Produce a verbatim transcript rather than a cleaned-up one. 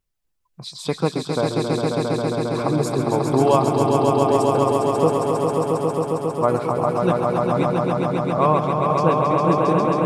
شكلك انت متحمس للموضوع. بعد حلقة اه